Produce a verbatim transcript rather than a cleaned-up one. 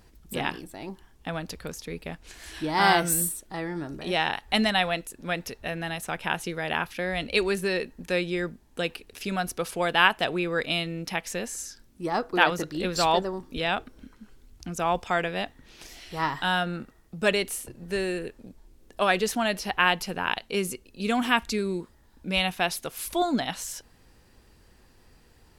It's yeah. amazing. I went to Costa Rica. Yes, um, I remember. Yeah, and then I went went to, and then I saw Cassie right after, and it was the the year like a few months before that that we were in Texas. Yep, we that were was at the beach. It was all the... yep, it was all part of it. Yeah. Um, but it's the oh, I just wanted to add to that is you don't have to manifest the fullness